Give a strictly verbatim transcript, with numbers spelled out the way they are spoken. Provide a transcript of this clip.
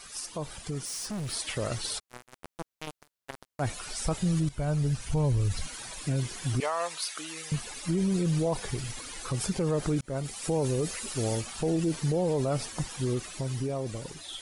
Soft as seamstress. Back suddenly bending forward, and the arms being, leaning in walking, considerably bent forward or folded more or less upward from the elbows.